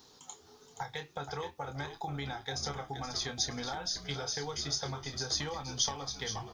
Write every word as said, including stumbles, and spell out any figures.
Aquest patró permet combinar aquestes recomanacions similars i la seua sistematització en un sol esquema.